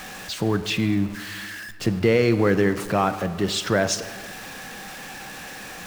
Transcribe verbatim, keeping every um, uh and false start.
Fast forward to today where they've got a distressed